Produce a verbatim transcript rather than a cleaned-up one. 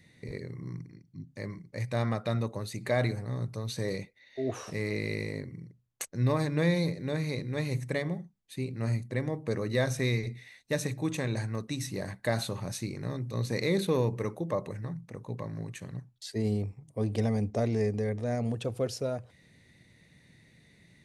eh, em, está matando con sicarios, ¿no? Entonces, Uf, eh, no es, no es, no es, no es extremo, sí, no es extremo, pero ya se, ya se escuchan en las noticias casos así, ¿no? Entonces, eso preocupa, pues, ¿no? Preocupa mucho, ¿no? sí, hoy qué lamentable, de verdad, mucha fuerza